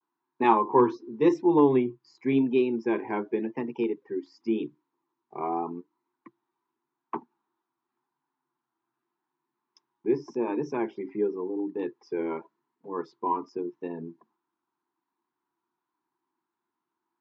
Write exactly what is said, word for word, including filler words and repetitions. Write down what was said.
Now, of course, this will only stream games that have been authenticated through Steam. Um, this uh, this actually feels a little bit uh, more responsive than